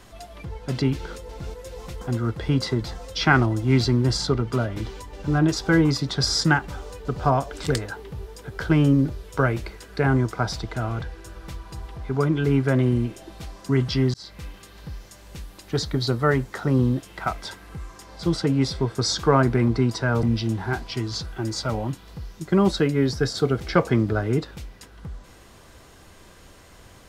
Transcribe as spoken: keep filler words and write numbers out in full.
a deep and repeated channel using this sort of blade, and then it's very easy to snap the part clear. A clean break down your plasticard. It won't leave any ridges, just gives a very clean cut. It's also useful for scribing detailed engine hatches and so on. You can also use this sort of chopping blade